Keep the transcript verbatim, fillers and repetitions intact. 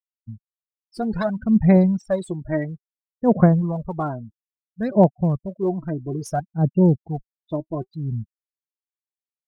สังฆานคำแพงไซสมแพงเจ้าแขวงหลวงพระบางได้ออกข้อตกลงให้บริษัทอาโจกรุ๊ปสป.จีน